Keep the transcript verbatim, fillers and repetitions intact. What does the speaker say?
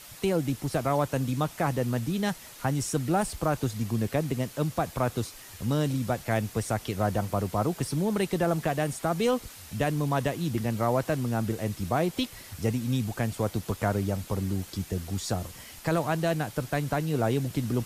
Hotel di pusat rawatan di Makkah dan Madinah hanya sebelas peratus digunakan dengan empat peratus melibatkan pesakit radang paru-paru. Kesemua mereka dalam keadaan stabil dan memadai dengan rawatan mengambil antibiotik. Jadi ini bukan suatu perkara yang perlu kita gusar. Kalau anda nak tertanya-tanya lah, ya mungkin belum